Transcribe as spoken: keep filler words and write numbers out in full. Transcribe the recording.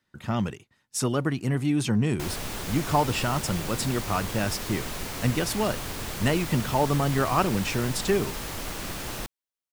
comedy, celebrity interviews, or news, you call the shots on what's in your podcast queue. And guess what? Now you can call them on your auto insurance too.